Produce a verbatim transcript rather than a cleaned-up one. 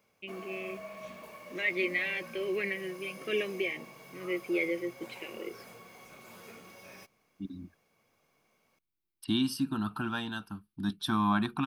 merengue, vallenato, bueno, eso es bien colombiano. No sé si hayas escuchado eso. Sí, sí, sí, conozco el vallenato. De hecho, varios colombianos